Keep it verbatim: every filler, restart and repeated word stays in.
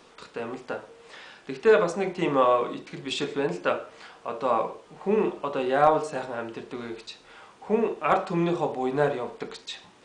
утгатай юм л та. Тэгвэл бас нэг тийм итгэл бишэл байна л да. Одоо хүн одоо яавал сайхан амьдэрдэг вэ гэж. Хүн ард түмнийхөө буйнаар явдаг гэж.